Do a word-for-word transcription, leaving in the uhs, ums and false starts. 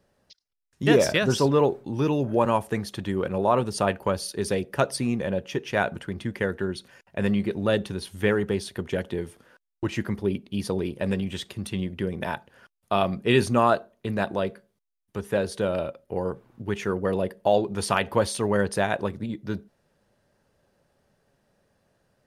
Yes, yeah, yes. There's a little little one-off things to do, and a lot of the side quests is a cutscene and a chit-chat between two characters, and then you get led to this very basic objective, which you complete easily, and then you just continue doing that. Um, it is not in that like Bethesda or Witcher where like all the side quests are where it's at. Like the the